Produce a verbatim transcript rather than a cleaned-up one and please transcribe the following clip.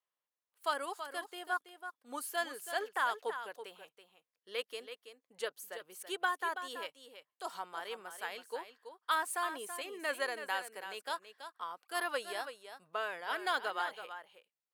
فروخت کرتے وقت مسلسل تعاقب کرتے ہیں، لیکن جب سروس کی بات آتی ہے تو ہمارے مسائل کو آسانی سے نظر انداز کرنے کا آپ کا رویہ بڑا ناگوار ہے۔